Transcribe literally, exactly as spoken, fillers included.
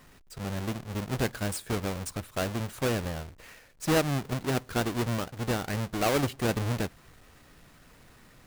zu meiner Linken den Unterkreisführer unserer Freiwilligen Feuerwehr. Sie haben, und ihr habt gerade eben wieder ein Blaulicht gehört im Hintergrund.